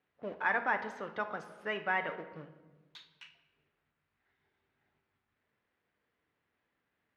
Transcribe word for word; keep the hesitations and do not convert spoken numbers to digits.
Ko a raba ta sau takwas zai ba da uku.